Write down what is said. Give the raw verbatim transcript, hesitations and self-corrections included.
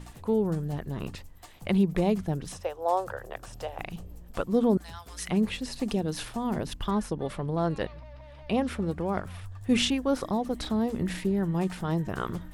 schoolroom that night, and he begged them to stay longer next day. But little Nell was anxious to get as far as possible from London, and from the dwarf, who she was all the time in fear might find them.